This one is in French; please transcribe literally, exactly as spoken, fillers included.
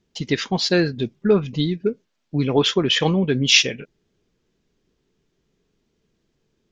Cité française de Plovdiv où il reçoit le surnom de Michel.